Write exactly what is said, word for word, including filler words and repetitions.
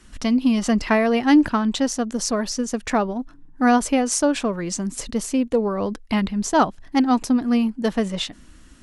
Often he is entirely unconscious of the sources of trouble, or else he has social reasons to deceive the world and himself, and ultimately the physician.